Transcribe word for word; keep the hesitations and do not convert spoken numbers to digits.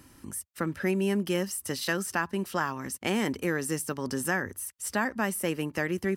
From premium gifts to show-stopping flowers and irresistible desserts, start by saving thirty-three